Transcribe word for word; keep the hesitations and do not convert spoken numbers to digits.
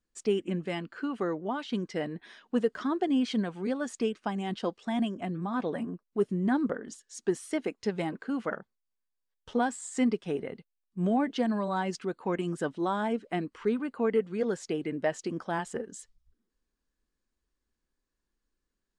estate in Vancouver, Washington, with a combination of real estate financial planning and modeling with numbers specific to Vancouver, plus syndicated, more generalized recordings of live and pre-recorded real estate investing classes.